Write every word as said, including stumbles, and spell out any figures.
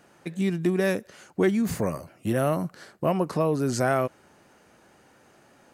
you to do that. Where you from? You know? Well, I'm going to close this out.